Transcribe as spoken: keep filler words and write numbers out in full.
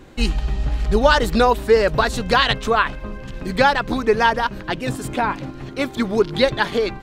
The water's not fair, but you gotta try. You gotta put the ladder against the sky if you would get ahead.